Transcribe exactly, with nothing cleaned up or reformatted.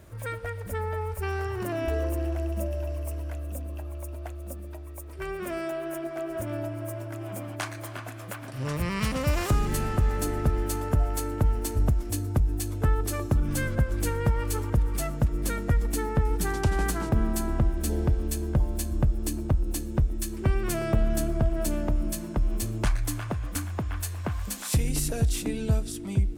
She said she loves me,